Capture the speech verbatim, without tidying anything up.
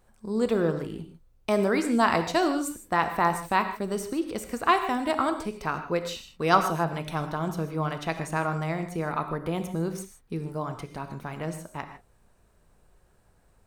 Literally. And the reason that I chose that fast fact for this week is because I found it on TikTok, which we also have an account on, so if you want to check us out on there and see our awkward dance moves, you can go on TikTok and find us at